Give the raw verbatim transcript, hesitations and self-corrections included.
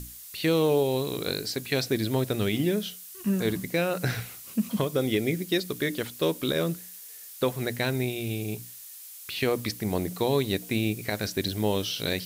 Ποιο, σε ποιο αστερισμό ήταν ο ήλιος, mm. θεωρητικά, όταν γεννήθηκες, το οποίο και αυτό πλέον το έχουν κάνει πιο επιστημονικό, γιατί κάθε αστερισμός έχει